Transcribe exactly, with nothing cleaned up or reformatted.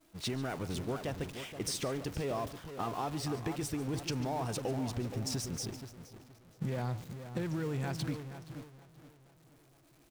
gym rat, with his work ethic. It's starting to pay off. Um, obviously, the biggest thing with Jamal has always been consistency. Yeah, it really has to be.